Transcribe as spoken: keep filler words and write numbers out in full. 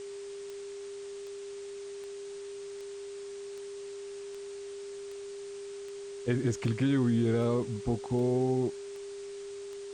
Es, es que el que yo vi era un poco